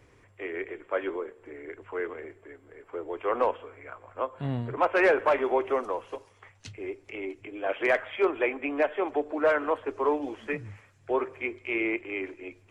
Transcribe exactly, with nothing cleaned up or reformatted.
eh, el fallo este, fue este, fue bochornoso, digamos, ¿no? Mm. Pero más allá del fallo bochornoso, eh, eh, la reacción, la indignación popular no se produce porque eh, eh,